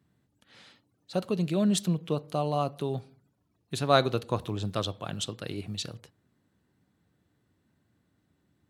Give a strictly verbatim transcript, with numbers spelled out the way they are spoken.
Sä oot kuitenkin onnistunut tuottaa laatua ja sä vaikutat kohtuullisen tasapainoiselta ihmiseltä.